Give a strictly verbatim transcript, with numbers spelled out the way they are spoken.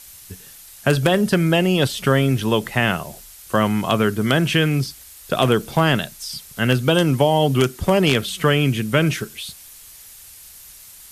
has been to many a strange locale, from other dimensions to other planets, and has been involved with plenty of strange adventures.